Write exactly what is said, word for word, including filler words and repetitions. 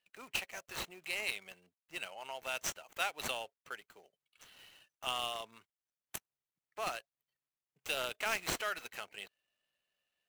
ooh, check out this new game, and, you know, on all that stuff. That was all pretty cool. Um, but the guy who started the company,